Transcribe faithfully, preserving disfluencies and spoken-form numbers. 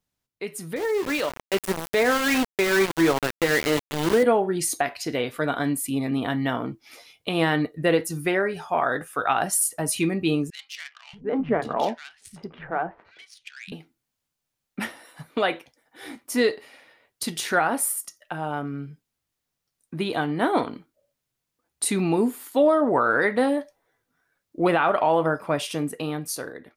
it's very real. It's very, very real that there is little respect today for the unseen and the unknown, and that it's very hard for us as human beings in general, in general to trust mystery. like to to trust um, the unknown, to move forward without all of our questions answered.